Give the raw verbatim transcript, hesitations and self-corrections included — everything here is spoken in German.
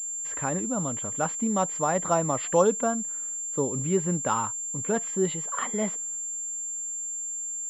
Das ist keine Übermannschaft. Lass die mal zwei, dreimal stolpern. So, und wir sind da. Und plötzlich ist alles